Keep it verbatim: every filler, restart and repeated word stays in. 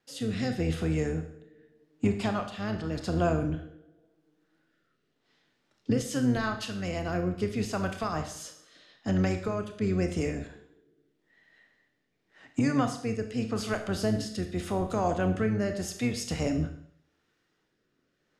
It's too heavy for you. You cannot handle it alone. Listen now to me, and I will give you some advice, and may God be with you. You must be the people's representative before God and bring their disputes to him.